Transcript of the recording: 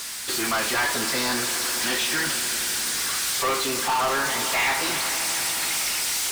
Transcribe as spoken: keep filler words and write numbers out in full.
See my Jackson Tan mixture, protein powder, and caffeine.